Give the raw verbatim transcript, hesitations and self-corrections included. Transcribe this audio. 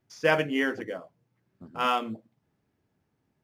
seven years ago. Mm-hmm. Um,